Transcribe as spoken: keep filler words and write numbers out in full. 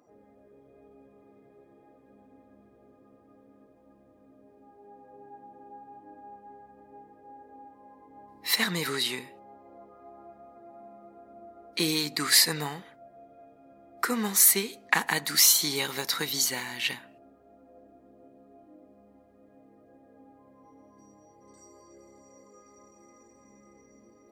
Fermez vos yeux et doucement, commencez à adoucir votre visage.